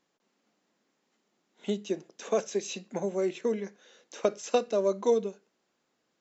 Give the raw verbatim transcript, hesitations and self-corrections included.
митинг двадцать седьмого июля двадцатого года